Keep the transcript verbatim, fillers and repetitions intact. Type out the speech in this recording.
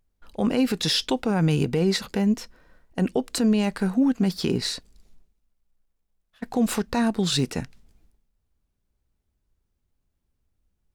Om even te stoppen waarmee je bezig bent en op te merken hoe het met je is. Ga comfortabel zitten.